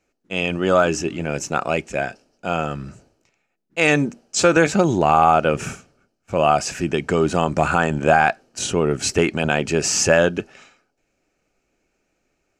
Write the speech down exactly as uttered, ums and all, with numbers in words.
and realize that, you know, it's not like that. Um, and so there's a lot of philosophy that goes on behind that sort of statement I just said.